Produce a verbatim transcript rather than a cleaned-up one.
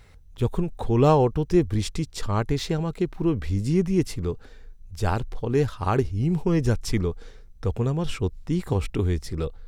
যখন খোলা অটোতে বৃষ্টির ছাঁট এসে আমাকে পুরো ভিজিয়ে দিয়েছিল, যার ফলে হাড় হিম হয়ে যাচ্ছিল, তখন আমার সত্যিই কষ্ট হয়েছিল।